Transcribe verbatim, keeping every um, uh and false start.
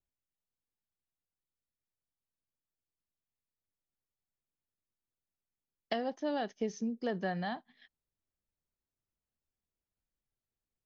Evet, evet, kesinlikle dene.